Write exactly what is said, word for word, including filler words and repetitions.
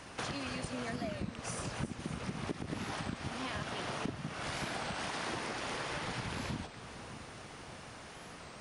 to using your legs. I'm happy.